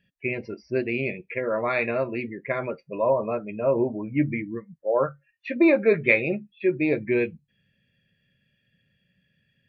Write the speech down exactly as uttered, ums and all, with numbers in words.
Kansas City and Carolina. Leave your comments below and let me know who will you be rooting for. Should be a good game. Should be a good